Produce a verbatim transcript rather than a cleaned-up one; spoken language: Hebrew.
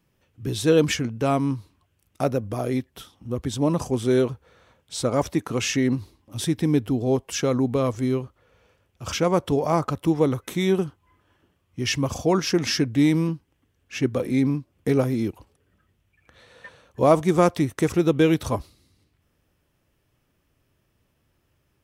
בזרם של דם עד הבית, והפזמון החוזר, שרפתי קרשים, עשיתי מדורות שעלו באוויר. עכשיו את רואה כתוב על הקיר, יש מחול של שדים שבאים אל העיר. אוהב גבעתי, כיף לדבר איתך.